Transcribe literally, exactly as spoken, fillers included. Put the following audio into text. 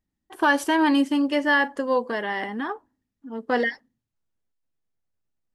First time Honey Singh के साथ वो करा है ना कोलैब।